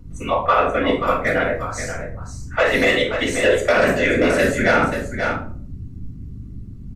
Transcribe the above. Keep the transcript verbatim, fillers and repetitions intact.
そのパーツに分けられます。はじめにいっ節からじゅうに節が